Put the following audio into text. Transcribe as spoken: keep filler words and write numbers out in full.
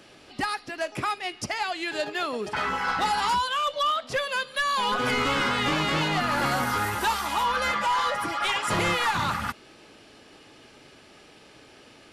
doctor to come and tell you the news. But all I want you to know is the Holy Ghost is here.